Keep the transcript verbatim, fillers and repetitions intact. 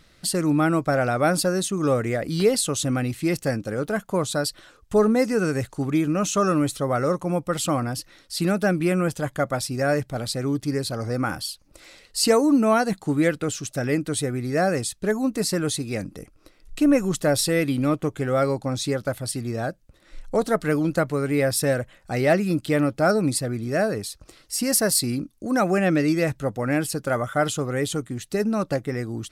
ser humano para alabanza de su gloria, y eso se manifiesta, entre otras cosas, por medio de descubrir no solo nuestro valor como personas, sino también nuestras capacidades para ser útiles a los demás. Si aún no ha descubierto sus talentos y habilidades, pregúntese lo siguiente: ¿qué me gusta hacer y noto que lo hago con cierta facilidad? Otra pregunta podría ser: ¿hay alguien que ha notado mis habilidades? Si es así, una buena medida es proponerse trabajar sobre eso que usted nota que le gusta